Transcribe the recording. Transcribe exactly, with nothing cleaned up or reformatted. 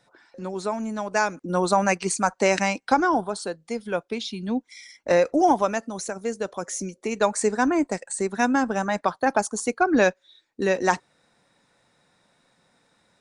nos zones inondables, nos zones à glissement de terrain, comment on va se développer chez nous, euh, où on va mettre nos services de proximité. Donc, c'est vraiment, c'est vraiment, vraiment important parce que c'est comme le, le, la